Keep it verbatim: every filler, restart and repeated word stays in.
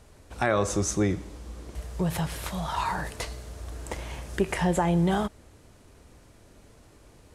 I also sleep with a full heart because I know